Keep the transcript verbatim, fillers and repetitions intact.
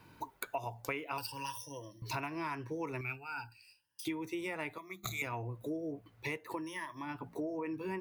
ออกไปเอาโทรโข่งพนักงานพูดเลยไหมว่าคิวที่อะไรก็ไม่เกี่ยวกูเพชรคนเนี้ยมากับกูเป็นเพื่อน